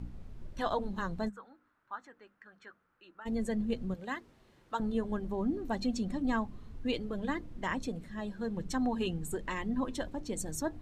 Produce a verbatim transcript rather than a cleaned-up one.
Theo ông Hoàng Văn Dũng, Phó Chủ tịch Thường trực Ủy ban Nhân dân huyện Mường Lát, bằng nhiều nguồn vốn và chương trình khác nhau, huyện Mường Lát đã triển khai hơn một trăm mô hình dự án hỗ trợ phát triển sản xuất